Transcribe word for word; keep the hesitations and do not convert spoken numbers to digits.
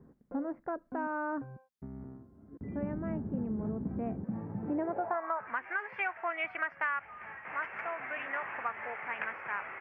楽しかった。富山駅に戻って源さんのマスの寿司を購入しました。マスとブリの小箱を買いました。